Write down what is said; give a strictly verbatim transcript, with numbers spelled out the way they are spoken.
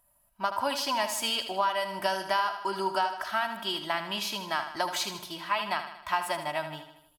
ꯃꯈꯣꯏꯁꯤꯡ ꯑꯁꯤ ꯋꯥꯔꯟꯒꯜꯗ ꯎꯂꯨꯒ ꯈꯥꯟꯒꯤ ꯂꯥꯟꯃꯤꯁꯤꯡꯅ ꯂꯧꯁꯤꯟꯈꯤ ꯍꯥꯏꯅ ꯊꯥꯖꯅꯔꯝꯃꯤ꯫